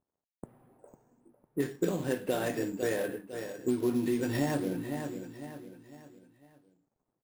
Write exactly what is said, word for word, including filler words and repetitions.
If Bill had died in bed, we wouldn't even have him.